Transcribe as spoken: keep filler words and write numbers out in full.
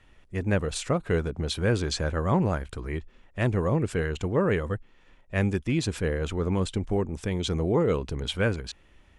It never struck her that Miss Vezzis had her own life to lead and her own affairs to worry over, and that these affairs were the most important things in the world to Miss Vezzis.